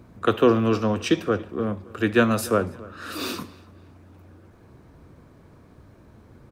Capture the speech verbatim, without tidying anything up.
которую нужно учитывать, придя на свадьбу.